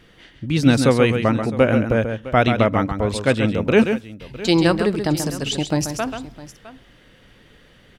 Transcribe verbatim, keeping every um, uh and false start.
biznesowej w banku B N P Paribas Bank Polska. Dzień dobry. Dzień dobry, witam serdecznie Państwa.